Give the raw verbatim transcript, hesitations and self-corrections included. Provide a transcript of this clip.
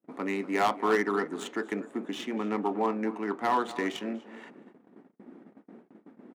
Company, the operator of the stricken Fukushima number one nuclear power station,